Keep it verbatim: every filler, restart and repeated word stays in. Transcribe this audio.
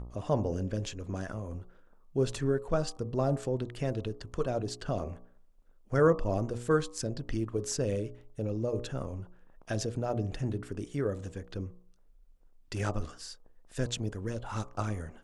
a humble invention of my own, was to request the blindfolded candidate to put out his tongue, whereupon the first centipede would say, in a low tone, as if not intended for the ear of the victim, "Diabolus, fetch me the red-hot iron."